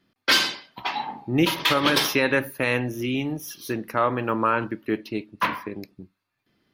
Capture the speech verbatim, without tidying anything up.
Nicht-kommerzielle Fanzines sind kaum in normalen Bibliotheken zu finden.